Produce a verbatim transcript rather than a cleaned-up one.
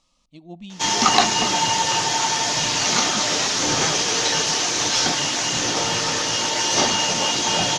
It will be...